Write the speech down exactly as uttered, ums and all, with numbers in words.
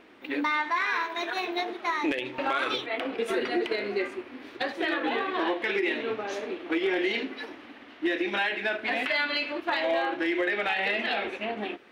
बाबा अंदर के अंदर बता नहीं बिरयानी जैसी लोकल बिरयानी। भैया हलीम, ये हलीम बनाया डिनर पे और दही बड़े बनाए हैं।